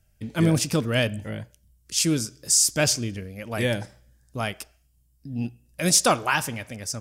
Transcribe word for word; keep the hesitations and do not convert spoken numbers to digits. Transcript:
I yeah. mean, when she killed Red, right. she was especially doing it. Like, yeah. like, and then she started laughing, I think, at some